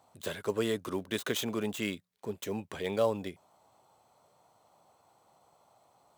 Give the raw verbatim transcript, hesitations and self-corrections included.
జరగబోయే group discussion గురించి కొంచెం భయంగా ఉంది.